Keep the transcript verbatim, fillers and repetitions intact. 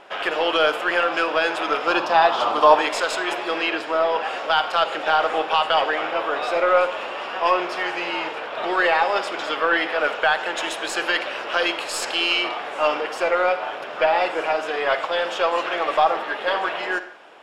Can hold a three hundred mil lens with a hood attached with all the accessories that you'll need as well, laptop compatible, pop-out rain cover, et cetera. Onto the Borealis, which is a very kind of backcountry specific hike, ski, um, et cetera bag that has a uh, clamshell opening on the bottom for your camera gear.